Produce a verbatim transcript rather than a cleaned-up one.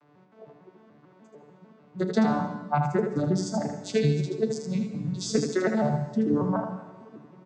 The town, after plebiscite, changed its name to Sister Act.